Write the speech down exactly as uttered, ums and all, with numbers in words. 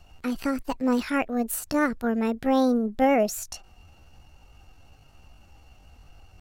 I thought that my heart would stop or my brain burst.